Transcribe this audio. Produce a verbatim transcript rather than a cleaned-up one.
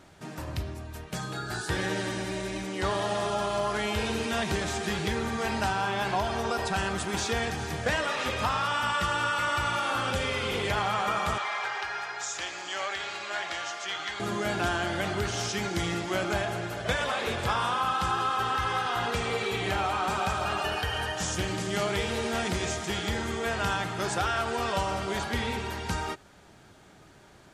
Signorina, here's to you and I and all the times we shared Bella Italia. Signorina, here's to you and I and wishing we were there Bella Italia. Signorina, here's to you and I, 'cause I will always be